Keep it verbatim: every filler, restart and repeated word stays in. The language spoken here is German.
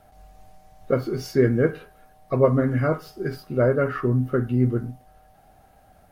Das ist sehr nett, aber mein Herz ist leider schon vergeben.